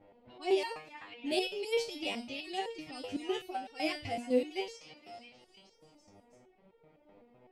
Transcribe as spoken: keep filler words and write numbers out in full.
Højre, neben mir steht die Adele, die Frau Kühne von Heuer persönlich.